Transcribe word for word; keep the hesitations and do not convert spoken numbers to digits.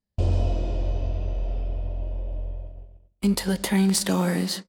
Into the train stores.